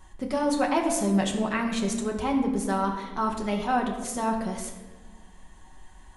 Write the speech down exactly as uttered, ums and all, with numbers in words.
The girls were ever so much more anxious to attend the bazaar after they heard of the circus.